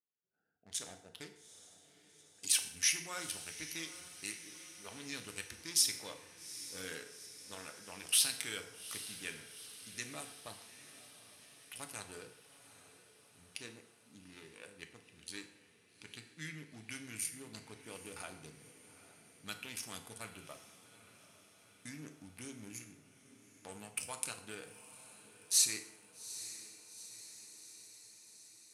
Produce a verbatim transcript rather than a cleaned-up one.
On s'est rencontrés, ils sont venus chez moi, ils ont répété. Et leur manière de répéter, c'est quoi? euh, dans, la, dans leurs cinq heures quotidiennes, ils démarrent par trois quarts d'heure, auquel il, à l'époque, ils faisaient peut-être une ou deux mesures d'un quatuor de Haydn. Maintenant, ils font un choral de Bach. Une ou deux mesures pendant trois quarts d'heure. C'est